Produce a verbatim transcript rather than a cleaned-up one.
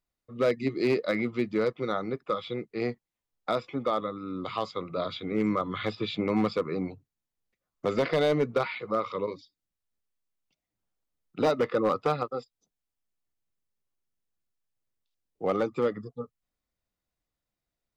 ابدا اجيب ايه، اجيب فيديوهات من على النت عشان ايه، اسند على اللي حصل ده، عشان ايه ما ما احسش ان هم سابقيني. بس ده كان ايام الضحي بقى خلاص. لا ده كان وقتها بس. ولا انت ما جديد؟